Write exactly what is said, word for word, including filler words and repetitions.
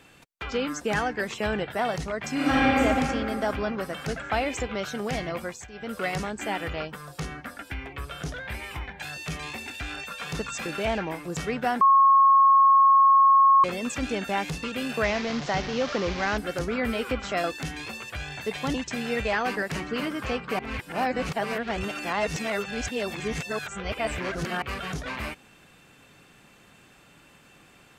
James Gallagher shone at Bellator two seventeen in Dublin with a quick-fire submission win over Stephen Graham on Saturday. The Scoob Animal was rebounded in instant impact, beating Graham inside the opening round with a rear naked choke. The twenty-two-year Gallagher completed a takedown.